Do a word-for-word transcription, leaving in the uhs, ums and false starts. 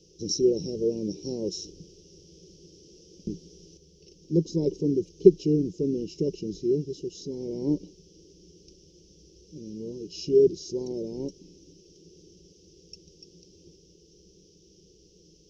You can see what I have around the house. Looks like from the picture and from the instructions here, this will slide out. And well, it should slide out.